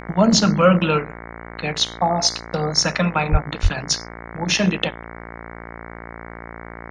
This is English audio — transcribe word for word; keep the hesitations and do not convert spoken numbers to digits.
Once a burglar gets past the second line of defense, motion detectors